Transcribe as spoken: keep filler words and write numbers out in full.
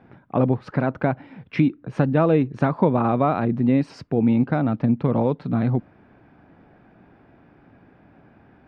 Alebo skrátka, či sa ďalej zachováva aj dnes spomienka na tento rod, na jeho